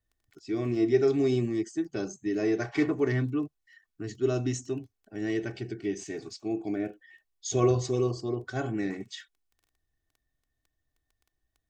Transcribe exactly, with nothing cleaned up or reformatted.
Y hay dietas muy, muy estrictas. De la dieta keto, por ejemplo, no sé si tú la has visto. Hay una dieta keto que es eso, es como comer solo, solo, solo carne, de hecho.